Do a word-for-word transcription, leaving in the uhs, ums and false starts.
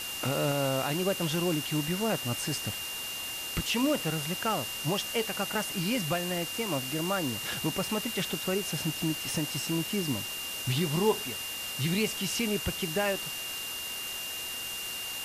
Э-э, они в этом же ролике убивают нацистов. Почему это развлекалово? Может, это как раз и есть больная тема в Германии? Вы посмотрите, что творится с, анти- с антисемитизмом. В Европе еврейские семьи покидают